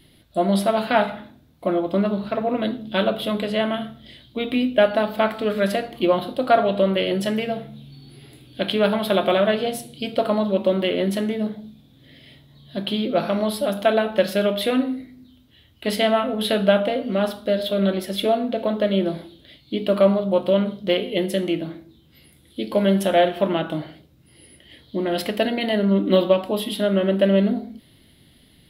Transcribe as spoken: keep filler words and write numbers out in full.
Vamos a bajar con el botón de bajar volumen a la opción que se llama Wi-Fi Data Factory Reset y vamos a tocar botón de encendido. Aquí bajamos a la palabra Yes y tocamos botón de encendido. Aquí bajamos hasta la tercera opción que se llama User Data más personalización de contenido y tocamos botón de encendido y comenzará el formato. Una vez que termine nos va a posicionar nuevamente en el menú